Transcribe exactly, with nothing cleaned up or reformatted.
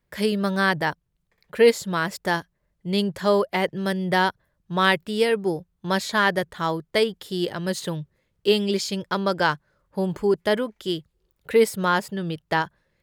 ꯈꯩꯃꯉꯥꯗ ꯈ꯭ꯔꯤꯁꯃꯥꯁꯇ ꯅꯤꯡꯊꯧ ꯑꯦꯗꯃꯟꯗ ꯃꯥꯔꯇꯤꯌꯔꯕꯨ ꯃꯁꯥꯗ ꯊꯥꯎ ꯇꯩꯈꯤ ꯑꯃꯁꯨꯡ ꯏꯪ ꯂꯤꯁꯤꯡ ꯑꯃꯒ ꯍꯨꯝꯐꯨꯇꯔꯨꯛꯀꯤ ꯈ꯭ꯔꯤꯁꯃꯥꯁ ꯅꯨꯃꯤꯠꯇ